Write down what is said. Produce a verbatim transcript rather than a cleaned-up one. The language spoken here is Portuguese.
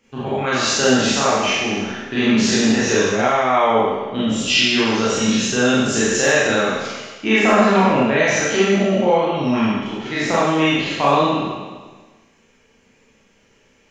um pouco mais distantes, sabe? Tipo, primo em terceiro grau, uns tios assim distantes, etcétera. E eles estavam tendo uma conversa que eu não concordo muito, porque eles estavam meio que falando